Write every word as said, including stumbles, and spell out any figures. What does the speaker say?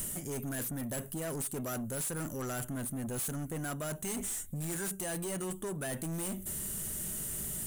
एक मैच में डक किया, उसके बाद दस रन और लास्ट मैच में दस रन पे नाबाद थे। नीरज त्यागी है दोस्तों बैटिंग में